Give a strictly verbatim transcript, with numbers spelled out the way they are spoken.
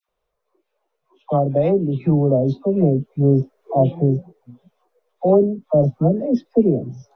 For the end, he would also make use of his own personal experience.